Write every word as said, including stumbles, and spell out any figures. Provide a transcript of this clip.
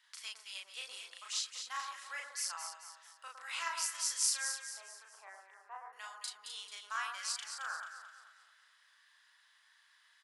think me an idiot, or she would not have written so, but perhaps this has served to make the character better known to me than mine is to her.